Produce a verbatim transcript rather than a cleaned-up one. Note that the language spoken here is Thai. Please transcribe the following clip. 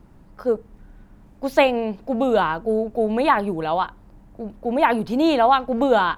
คือกูเซ็งกูเบื่อกูกูไม่อยากอยู่แล้วอะกูกูไม่อยากอยู่ที่นี่แล้วอะกูเบื่อ